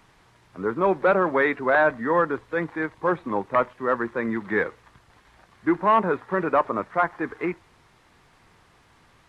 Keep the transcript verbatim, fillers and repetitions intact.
And there's no better way to add your distinctive personal touch to everything you give. DuPont has printed up an attractive eight...